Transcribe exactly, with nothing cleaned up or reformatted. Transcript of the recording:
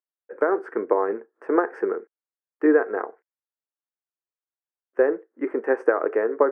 Advanced Combine to maximum. Do that now. Then you can test out again by